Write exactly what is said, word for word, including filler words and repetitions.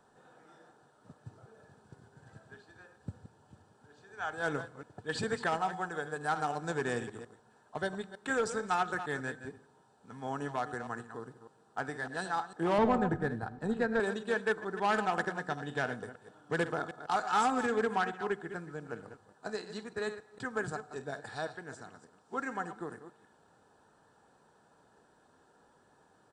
അറിയാലോ, റഷീദ് കാണാൻ വേണ്ടി വരില്ല, ഞാൻ നടന്നു വരികയായിരിക്കും. അപ്പൊ മിക്ക ദിവസവും നാട്ടിലൊക്കെ എഴുന്നേറ്റ് മോർണിംഗ് വാക്ക് ഒരു മണിക്കൂർ അത് കഴിഞ്ഞാൽ ഞാൻ യോഗം എടുക്കില്ല. എനിക്ക് എന്താ എനിക്ക് എന്റെ ഒരുപാട് നടക്കുന്ന കമ്പനിക്കാരുണ്ട് ഇവിടെ. ആ ഒരു ഒരു മണിക്കൂർ കിട്ടുന്നതുണ്ടല്ലോ, അത് ജീവിതത്തിലെ ഏറ്റവും വലിയ ഹാപ്പിനെസ് ആണത്. ഒരു മണിക്കൂർ